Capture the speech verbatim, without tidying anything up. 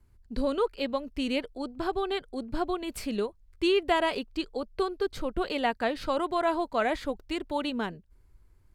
ধনুক এবং তীরের উদ্ভাবনের উদ্ভাবনী ছিল তীর দ্বারা একটি অত্যন্ত ছোট এলাকায় সরবরাহ করা শক্তির পরিমাণ।